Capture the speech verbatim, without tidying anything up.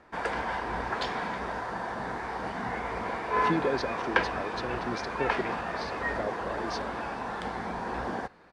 A few days afterwards, I returned to Mister Corkins' house without praise.